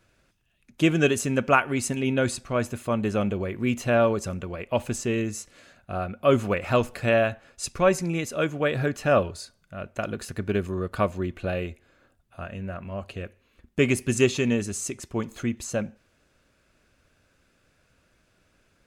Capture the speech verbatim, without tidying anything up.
Given that it's in the black recently, no surprise the fund is underweight retail, it's underweight offices, um, overweight healthcare. Surprisingly, it's overweight hotels. Uh, that looks like a bit of a recovery play uh, in that market. Biggest position is a six point three percent